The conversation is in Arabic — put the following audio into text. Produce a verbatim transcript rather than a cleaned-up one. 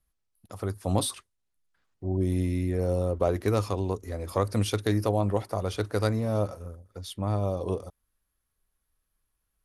قفلت في مصر. وبعد كده خل... يعني خرجت من الشركة دي طبعا، رحت على شركة تانية آه، اسمها